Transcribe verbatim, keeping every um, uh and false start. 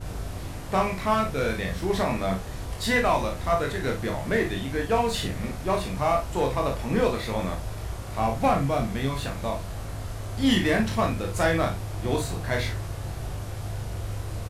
当他的脸书上呢接到了他的这个表妹的一个邀请，邀请他做他的朋友的时候呢，他万万没有想到，一连串的灾难由此开始。